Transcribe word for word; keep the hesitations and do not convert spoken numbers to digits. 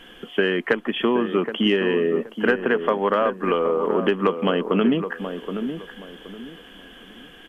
C'est quelque chose qui est très très favorable au développement économique.